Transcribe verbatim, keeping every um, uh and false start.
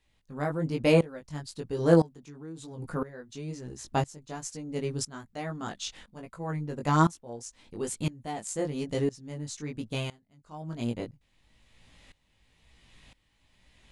The Reverend Debater attempts to belittle the Jerusalem career of Jesus by suggesting that he was not there much, when according to the Gospels, it was in that city that his ministry began and culminated.